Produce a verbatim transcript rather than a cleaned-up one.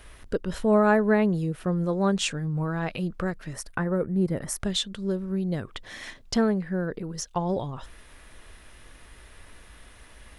But before I rang you from the lunchroom where I ate breakfast, I wrote Nita a special delivery note, telling her it was all off.